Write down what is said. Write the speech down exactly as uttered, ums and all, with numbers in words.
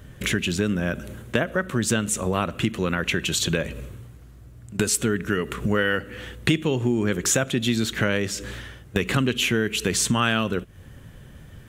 churches in that, that represents a lot of people in our churches today. This third group, where people who have accepted Jesus Christ, they come to church, they smile, they're